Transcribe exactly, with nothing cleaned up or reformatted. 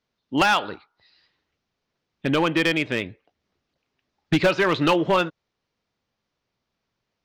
loudly. And no one did anything because there was no one